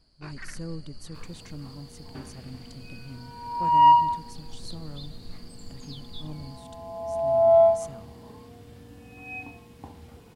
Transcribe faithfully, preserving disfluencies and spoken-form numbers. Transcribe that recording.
Right so did Sir Tristram once it was had undertaken him, for then he took such sorrow that he almost slain himself.